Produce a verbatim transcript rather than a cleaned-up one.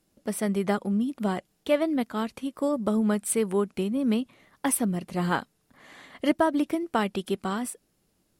पसंदीदा उम्मीदवार Kevin McCarthy को बहुमत से वोट देने में असमर्थ रहा। रिपब्लिकन पार्टी के पास